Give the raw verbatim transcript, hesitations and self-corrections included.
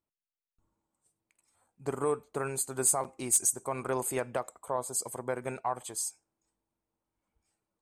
The road turns to the southeast as the Conrail Viaduct crosses over Bergen Arches.